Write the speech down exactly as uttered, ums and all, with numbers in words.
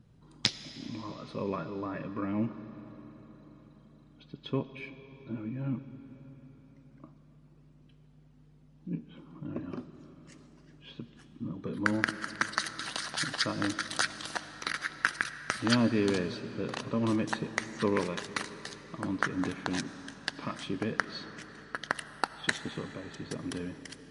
Well, that's all like a lighter brown. Just a touch. There we go. Oops, there we go. Just a little bit more. Mix that in. The idea is that I don't want to mix it thoroughly. I want it in different patchy bits. It's just the sort of bases that I'm doing.